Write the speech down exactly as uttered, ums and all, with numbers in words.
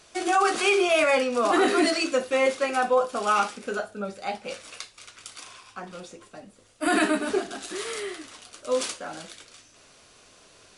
There's no one's in here anymore. I'm going to leave the first thing I bought to last because that's the most epic and most expensive. Oh, Dana.